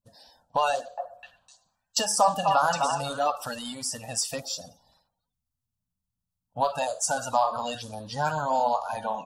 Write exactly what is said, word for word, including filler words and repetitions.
But just something Vonnegut made up for the use in his fiction. What that says about religion in general, I don't